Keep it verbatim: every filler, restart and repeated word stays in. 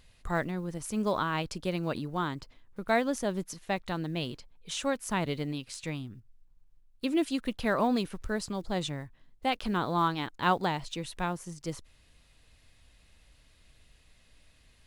Partner with a single eye to getting what you want, regardless of its effect on the mate, is short-sighted in the extreme. Even if you could care only for personal pleasure, that cannot long outlast your spouse's dis-